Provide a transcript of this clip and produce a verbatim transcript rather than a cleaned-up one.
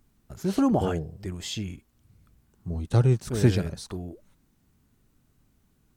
それも入ってるし、もう至れり尽くせじゃないですか。えー